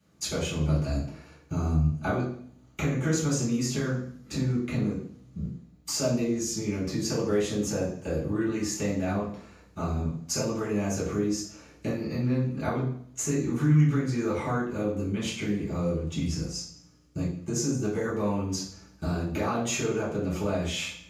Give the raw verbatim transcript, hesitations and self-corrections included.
special about that. Um, I would kind of Christmas and Easter, two kind of Sundays, you know, two celebrations that, that really stand out, um, celebrated as a priest. And, and then I would say it really brings you to the heart of the mystery of Jesus. Like, this is the bare bones. Uh, God showed up in the flesh